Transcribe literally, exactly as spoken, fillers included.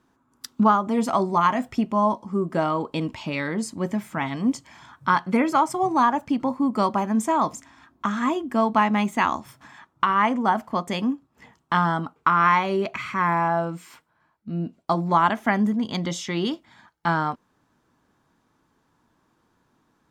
while there's a lot of people who go in pairs with a friend, uh, there's also a lot of people who go by themselves. I go by myself. I love quilting. Um, I have a lot of friends in the industry. Um,